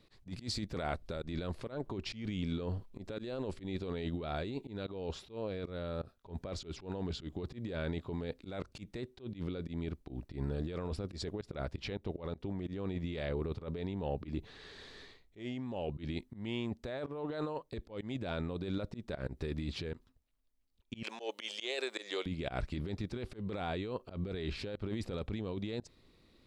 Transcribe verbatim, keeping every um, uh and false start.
Di chi si tratta? Di Lanfranco Cirillo, italiano finito nei guai. In agosto era comparso il suo nome sui quotidiani come l'architetto di Vladimir Putin. Gli erano stati sequestrati centoquarantuno milioni di euro tra beni mobili e immobili. Mi interrogano e poi mi danno del latitante, dice il mobiliere degli oligarchi. Il ventitré febbraio a Brescia è prevista la prima udienza